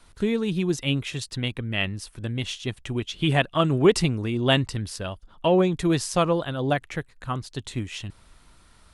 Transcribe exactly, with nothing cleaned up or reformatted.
Clearly he was anxious to make amends for the mischief to which he had unwittingly lent himself, owing to his subtle and electric constitution.